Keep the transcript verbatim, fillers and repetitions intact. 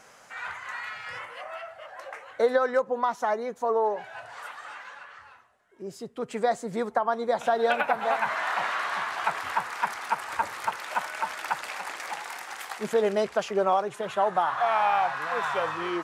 Ele olhou pro maçarico e falou... E se tu tivesse vivo, tava aniversariando também. Infelizmente, tá chegando a hora de fechar o bar. Ah, puxa vida.